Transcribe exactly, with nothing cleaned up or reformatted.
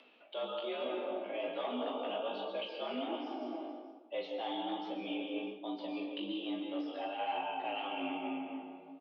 Tokio, redondo para dos personas, está en once mil, once mil quinientos cada, cada uno.